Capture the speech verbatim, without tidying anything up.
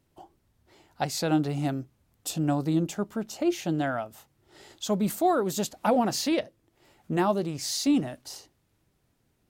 I said unto him, to know the interpretation thereof. So before it was just, I want to see it. Now that he's seen it,